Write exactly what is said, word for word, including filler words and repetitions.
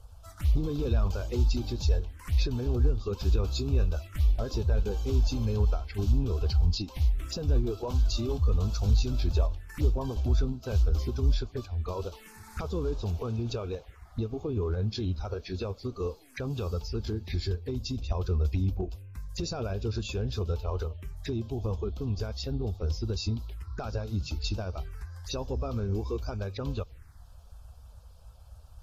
因为叶亮在 A G 之前是没有任何执教经验的，而且带队 A G 没有打出应有的成绩。现在月光极有可能重新执教，月光的呼声在粉丝中是非常高的。他作为总冠军教练，也不会有人质疑他的执教资格。张角的辞职只是 A G 调整的第一步，接下来就是选手的调整，这一部分会更加牵动粉丝的心，大家一起期待吧。小伙伴们如何看待张角？